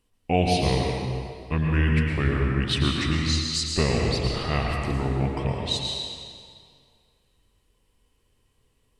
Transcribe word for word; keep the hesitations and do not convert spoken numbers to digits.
Also, a mage player researches spells at half the normal cost.